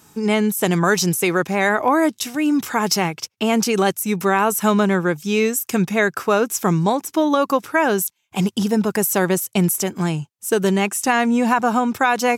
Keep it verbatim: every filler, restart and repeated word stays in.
Maintenance and emergency repair, or a dream project, Angie lets you browse homeowner reviews, compare quotes from multiple local pros, and even book a service instantly. So the next time you have a home project,